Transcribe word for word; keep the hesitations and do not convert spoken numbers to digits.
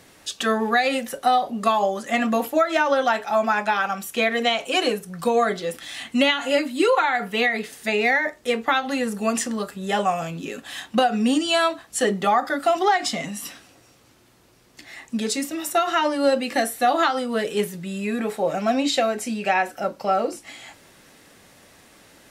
Straight up goals. And before y'all are like, oh my god, I'm scared of that, it is gorgeous. Now if you are very fair, it probably is going to look yellow on you, but medium to darker complexions, get you some So Hollywood, because So Hollywood is beautiful. And let me show it to you guys up close.